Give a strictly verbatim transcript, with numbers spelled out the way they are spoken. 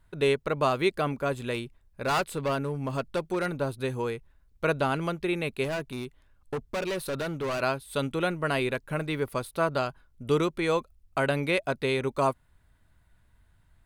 ਦੇ ਪ੍ਰਭਾਵੀ ਕੰਮਕਾਜ ਲਈ ਰਾਜ ਸਭਾ ਨੂੰ ਮਹੱਤਵਪੂਰਨ ਦੱਸਦੇ ਹੋਏ, ਪ੍ਰਧਾਨ ਮੰਤਰੀ ਨੇ ਕਿਹਾ ਕਿ ਉਪਰਲੇ ਸਦਨ ਦੁਆਰਾ ਸੰਤੁਲਨ ਬਣਾਈ ਰੱਖਣ ਦੀ ਵਿਵਸਥਾ ਦਾ ਦੁਰਉਪਯੋਗ ਅੜੰਗੇ ਅਤੇ ਰੁਕਾਵਟਾਂ